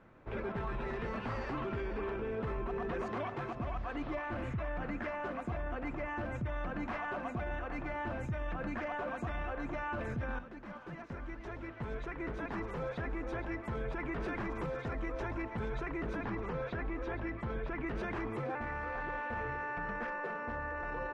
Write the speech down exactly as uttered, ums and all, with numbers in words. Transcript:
Let's go. All the girls, all the girls, all the girls, all the girls, all the girls, all the girls, all the girls. Shake it, shake it, shake it, shake it, shake it, shake it, shake it, shake it, shake it, shake it, shake it, shake it, shake it, shake it, shake it, shake it, shake it.